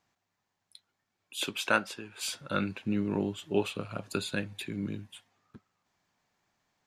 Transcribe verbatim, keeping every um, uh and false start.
Substantives and numerals also have the same two moods.